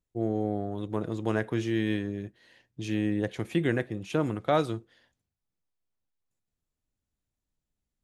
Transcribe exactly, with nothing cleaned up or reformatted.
os bone- os bonecos de, de action figure, né? Que a gente chama, no caso.